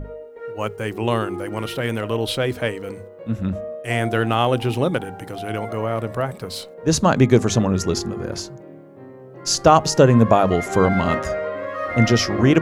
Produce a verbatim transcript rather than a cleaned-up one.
what they've learned. They want to stay in their little safe haven, mm-hmm. and their knowledge is limited because they don't go out and practice. This might be good for someone who's listening to this. Stop studying the Bible for a month and just read